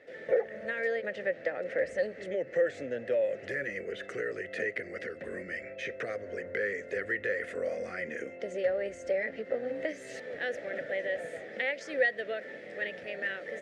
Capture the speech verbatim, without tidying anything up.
Not really much of a dog person. He's more person than dog. Denny was clearly taken with her grooming. She probably bathed every day for all I knew. Does he always stare at people like this? I was born to play this. I actually read the book when it came out.